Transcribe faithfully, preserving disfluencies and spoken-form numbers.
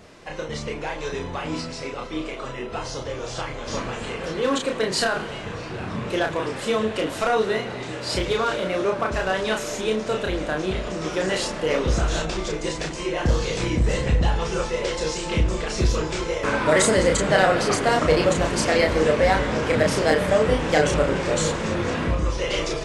Donde este engaño de un país que se ha ido a pique con el paso de los años, compañeros. Tendríamos que pensar que la corrupción, que el fraude, se lleva en Europa cada año ciento treinta mil millones de euros. Hablan mucho y es mentira lo que dicen, damos los derechos y que nunca se os olvide. Por eso desde Junta Aragonesista pedimos a la Fiscalía Europea que persiga el fraude y a los corruptos.